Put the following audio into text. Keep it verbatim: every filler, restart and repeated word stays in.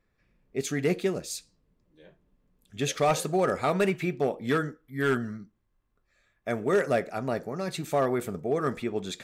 It's ridiculous. Yeah. Just cross the border. How many people you're you're and we're like I'm like we're not too far away from the border, and people just